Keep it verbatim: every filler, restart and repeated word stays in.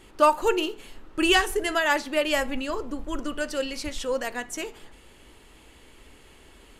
তখনই প্রিয়া cinema Rashbehari avenue দুপুর দুটো চল্লিশের শো দেখাচ্ছে।